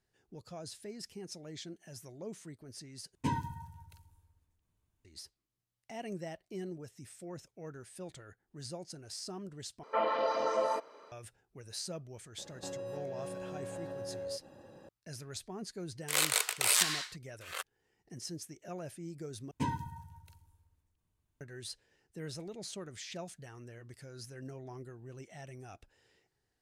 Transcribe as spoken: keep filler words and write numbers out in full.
will cause phase cancellation as the low frequencies. Adding that in with the fourth order filter results in a summed response of where the subwoofer starts to roll off at high frequencies. As the response goes down, they sum up together. And since the L F E goes much there is a little sort of shelf down there because they're no longer really adding up.